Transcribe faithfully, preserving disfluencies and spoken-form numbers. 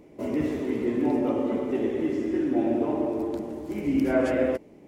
I vescovi del mondo, tutte le chiese del mondo, di vivere